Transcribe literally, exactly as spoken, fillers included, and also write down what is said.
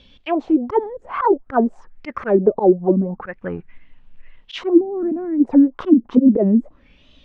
And she didn't help us, declared the old woman quickly. She more than earns her keep, Jabez.